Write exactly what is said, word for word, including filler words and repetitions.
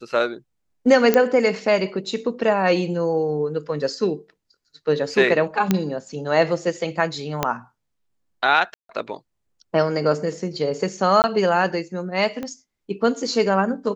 sabe? Não, mas é o teleférico, tipo pra ir no, no Pão de Açúcar. Pão de Açúcar é Sei. um carrinho, assim, não é você sentadinho lá. Ah, tá, tá bom. É um negócio nesse dia. Aí você sobe lá dois mil metros e quando você chega lá no topo